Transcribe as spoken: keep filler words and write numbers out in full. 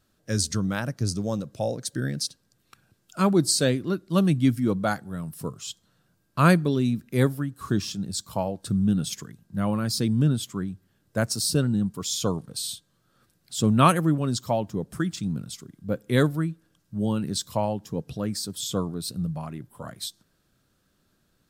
as dramatic as the one that Paul experienced? I would say, let, let me give you a background first. I believe every Christian is called to ministry. Now, when I say ministry, that's a synonym for service. So not everyone is called to a preaching ministry, but everyone is called to a place of service in the body of Christ.